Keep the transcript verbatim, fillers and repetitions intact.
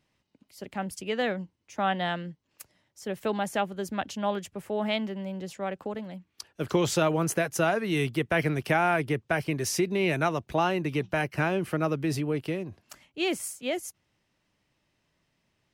sort of comes together, and try and um, sort of fill myself with as much knowledge beforehand and then just ride accordingly. Of course, uh, once that's over, you get back in the car, get back into Sydney, another plane to get back home for another busy weekend. Yes, yes.